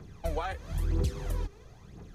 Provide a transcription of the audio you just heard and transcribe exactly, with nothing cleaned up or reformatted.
ไว้